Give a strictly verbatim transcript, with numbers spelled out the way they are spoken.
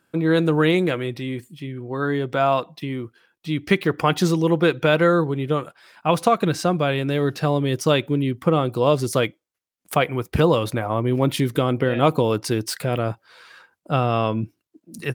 When you're in the ring, I mean, do you do you worry about do you do you pick your punches a little bit better when you don't I was talking to somebody and they were telling me it's like when you put on gloves, it's like fighting with pillows now. I mean, once you've gone bare Yeah. knuckle, it's it's kinda, um, it